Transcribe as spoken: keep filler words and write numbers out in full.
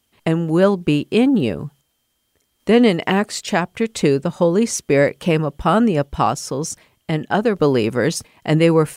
and will be in you. Then in Acts chapter two, the Holy Spirit came upon the apostles and other believers, and they were